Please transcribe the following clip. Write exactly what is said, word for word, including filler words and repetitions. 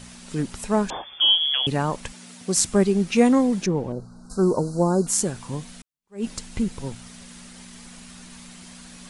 Floop thrush, it out, was spreading general joy through a wide circle. Great people.